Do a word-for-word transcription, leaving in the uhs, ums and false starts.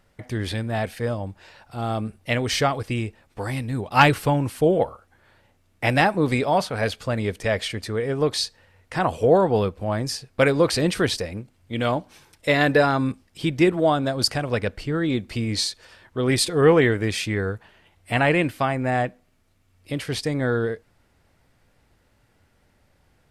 actors in that film, um, and it was shot with the brand new iPhone four. And that movie also has plenty of texture to it. It looks kind of horrible at points, but it looks interesting, you know? And um, he did one that was kind of like a period piece released earlier this year, and I didn't find that interesting or